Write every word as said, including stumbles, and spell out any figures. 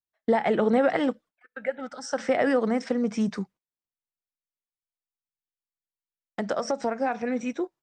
لا، الاغنيه بقى اللي بجد بتاثر فيها قوي اغنيه فيلم تيتو. انت اصلا اتفرجت على فيلم تيتو؟